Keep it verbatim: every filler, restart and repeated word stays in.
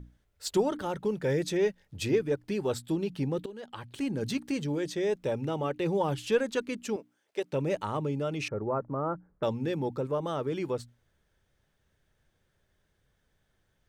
store કારકુન કહે છે, જે વ્યક્તિ વસ્તુની કિંમતોને આટલી નજીકથી જુએ છે, તેમના માટે હું આશ્ચર્યચકિત છું કે તમે આ મહિનાની શરૂઆતમાં તમને મોકલવામાં આવેલી વસ્તુ